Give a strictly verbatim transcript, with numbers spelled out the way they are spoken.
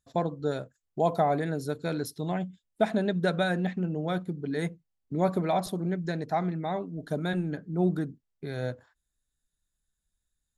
فرض واقع علينا الذكاء الاصطناعي، فاحنا نبدا بقى ان احنا نواكب الايه نواكب العصر ونبدا نتعامل معاه، وكمان نوجد